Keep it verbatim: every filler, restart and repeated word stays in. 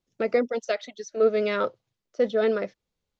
my grandparents are actually just moving out to join my